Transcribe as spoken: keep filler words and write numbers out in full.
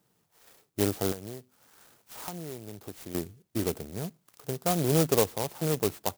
예루살렘이 산 위에 있는 도시이거든요. 그러니까 눈을 들어서 산을 볼 수밖에